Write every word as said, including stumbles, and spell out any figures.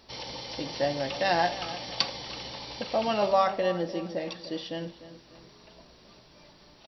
zigzag like that. If I want to lock it in a zigzag position,